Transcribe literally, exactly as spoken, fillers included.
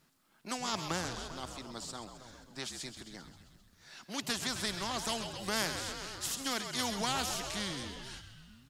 Não há mas na afirmação deste centurião. Muitas vezes em nós há um mas. Senhor, eu acho que